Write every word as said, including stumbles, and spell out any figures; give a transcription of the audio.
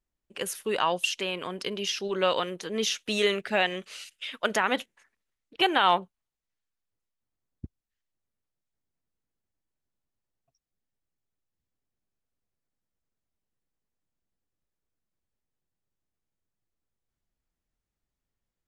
ist, früh aufstehen und in die Schule und nicht spielen können. Und damit, genau.